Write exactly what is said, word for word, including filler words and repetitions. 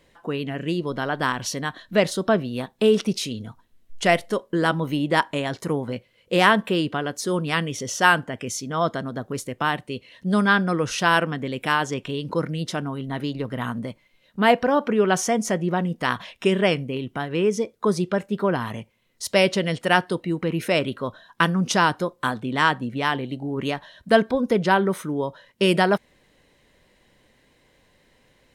in arrivo dalla Darsena verso Pavia e il Ticino. Certo, la movida è altrove e anche i palazzoni anni sessanta che si notano da queste parti non hanno lo charme delle case che incorniciano il Naviglio Grande, ma è proprio l'assenza di vanità che rende il pavese così particolare, specie nel tratto più periferico, annunciato, al di là di Viale Liguria, dal ponte giallo fluo e dalla